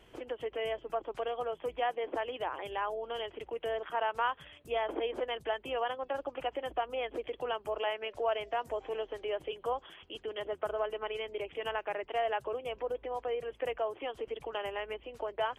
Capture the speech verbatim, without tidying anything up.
ciento siete de su paso por el Goloso, ya de salida en la uno en el circuito del Jarama y a seis en el Plantío. Van a encontrar complicaciones también si circulan por la eme cuarenta en Pozuelo sentido cinco y Túnez del Pardo Valdemarín en dirección a la carretera de La Coruña. Y por último, pedirles precaución si circulan en la eme cincuenta